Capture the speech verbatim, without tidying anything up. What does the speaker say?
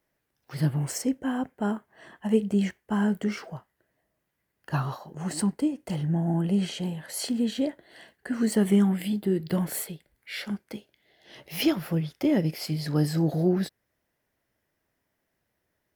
Vous avancez pas à pas, avec des pas de joie, car vous sentez tellement légère, si légère, que vous avez envie de danser, chanter, virevolter avec ces oiseaux roses.